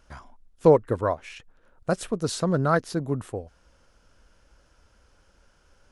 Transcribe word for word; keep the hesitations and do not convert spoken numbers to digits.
thought Gavroche. That's what the summer nights are good for.